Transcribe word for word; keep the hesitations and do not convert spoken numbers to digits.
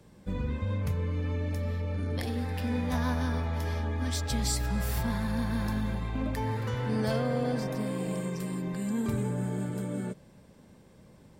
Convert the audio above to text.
Making love was just for fun. Those days are gone.